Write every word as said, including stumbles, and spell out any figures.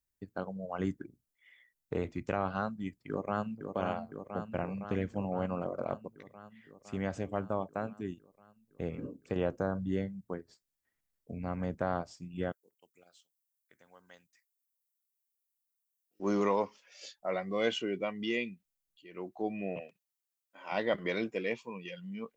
está como malito. Y, eh, estoy trabajando y estoy ahorrando para comprar un teléfono bueno, la verdad, porque sí me hace falta bastante y eh, sería también pues una meta así a corto plazo que tengo en mente. Uy, bro, hablando de eso, yo también quiero como ajá, cambiar el teléfono. Ya el mío,